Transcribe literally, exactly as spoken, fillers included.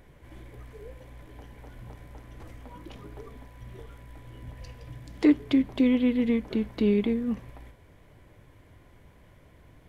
Do do do do do do do do.